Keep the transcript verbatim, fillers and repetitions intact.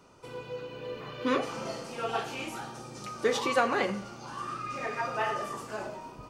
Hmm? You don't want cheese? There's cheese on mine. Here, have a bite of this. It's good.